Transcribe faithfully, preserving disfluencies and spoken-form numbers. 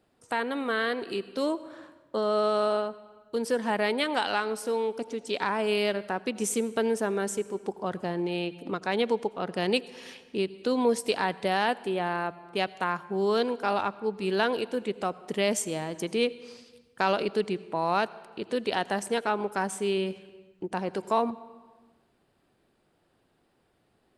tanaman itu eh, unsur haranya nggak langsung kecuci air, tapi disimpan sama si pupuk organik. Makanya pupuk organik itu mesti ada tiap tiap tahun. Kalau aku bilang itu di top dress ya. Jadi kalau itu di pot, itu di atasnya kamu kasih entah itu kom